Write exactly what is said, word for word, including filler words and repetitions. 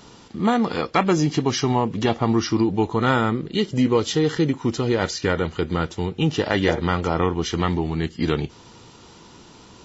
من قبل از اینکه با شما گپم رو شروع بکنم یک دیباچه خیلی کوتاهی عرض کردم خدمتون، این که اگر من قرار باشه من به عنوان یک ایرانی